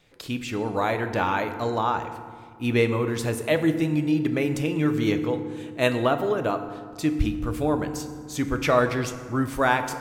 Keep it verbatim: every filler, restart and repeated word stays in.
keeps your ride or die alive. eBay Motors has everything you need to maintain your vehicle and level it up to peak performance. Superchargers, roof racks,